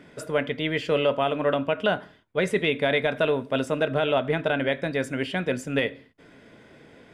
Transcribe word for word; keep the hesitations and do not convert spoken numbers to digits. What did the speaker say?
వంటి టీవీ షోల్లో పాల్గొనడం పట్ల వైసీపీ కార్యకర్తలు పలు సందర్భాల్లో అభ్యంతరాన్ని వ్యక్తం చేసిన విషయం తెలిసిందే.